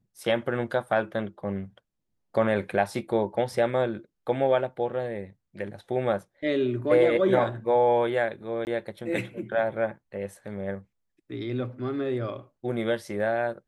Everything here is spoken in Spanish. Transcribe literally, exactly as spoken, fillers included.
Siempre nunca faltan con, con el clásico, ¿cómo se llama? El- ¿cómo va la porra de, de las Pumas? El Goya Eh, no, Goya. Goya, Goya, cachón, cachón, ra, ra, ese mero. Sí, los Pumas medio. Universidad.